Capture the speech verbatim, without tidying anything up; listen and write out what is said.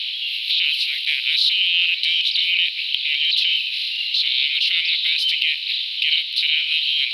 shots like that. I saw a lot of dudes doing it on YouTube, so I'm gonna try my best to get get up to that level and